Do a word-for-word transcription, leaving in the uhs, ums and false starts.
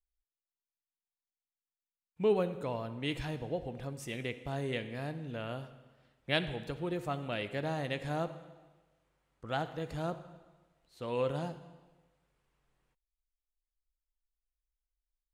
เมื่อวันก่อนมีใครบอกว่าผมทำเสียงเด็กไปอย่างนั้นเหรองั้นผมจะพูดให้ฟังใหม่ก็ได้นะครับรักนะครับโซระ